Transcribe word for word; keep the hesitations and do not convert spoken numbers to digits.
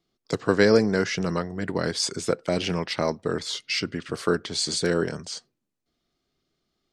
The prevailing notion among midwives is that vaginal childbirths should be preferred to caesareans.